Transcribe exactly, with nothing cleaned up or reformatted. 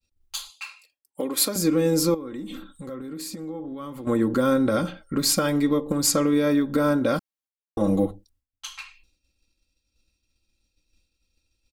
Olusozi lw'Enzooli nga lwe lusinga obuwanvu mu Uganda lusangibwa ku nsalo ya Uganda Congo.